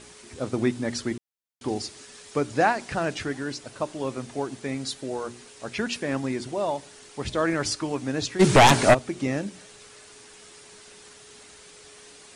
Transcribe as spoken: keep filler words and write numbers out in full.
of the week next week schools. But that kind of triggers a couple of important things for our church family as well. We're starting our School of Ministry back up again.